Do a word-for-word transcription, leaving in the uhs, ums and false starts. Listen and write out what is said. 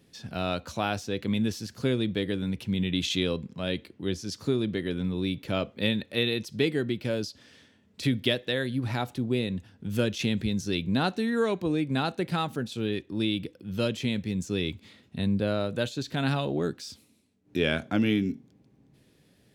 uh, Classic. I mean, this is clearly bigger than the Community Shield. Like, this is clearly bigger than the League Cup. And, and it's bigger because to get there, you have to win the Champions League. Not the Europa League, not the Conference League, the Champions League. And uh, that's just kind of how it works. Yeah, I mean,